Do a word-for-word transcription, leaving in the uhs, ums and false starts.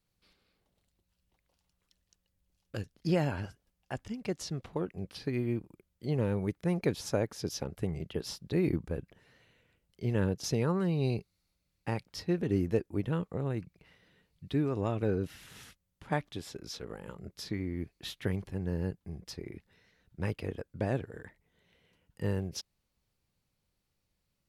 But yeah, I think it's important to, you know, we think of sex as something you just do, but, you know, it's the only activity that we don't really do a lot of practices around to strengthen it and to make it better. And